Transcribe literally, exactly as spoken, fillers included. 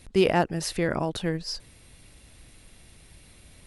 The atmosphere alters.